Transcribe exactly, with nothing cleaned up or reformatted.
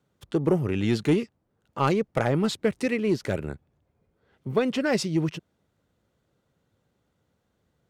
تہٕ برٛونٛہہ ریلیز گٔیہ آیہ پرائمس پیٹھ تہ ریلیز کرنہٕ۔ وۄنۍ چھٗنہٕ اسہ یہ وٗچھن